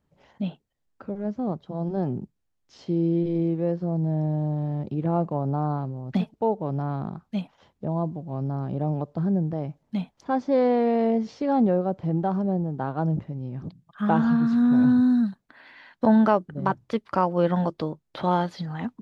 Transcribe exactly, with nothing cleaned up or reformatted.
네. 그래서 저는 집에서는 일하거나 뭐 네. 책 보거나 네. 영화 보거나 이런 것도 하는데 네. 사실 시간 여유가 된다 하면은 나가는 편이에요. 나가고 싶어요. 아, 뭔가 네. 맛집 가고 이런 것도 좋아하시나요?